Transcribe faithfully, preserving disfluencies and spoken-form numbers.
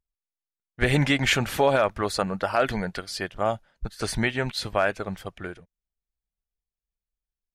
Wer hingegen schon vorher bloß an Unterhaltung interessiert war, nutzt das Medium zur weiteren Verblödung.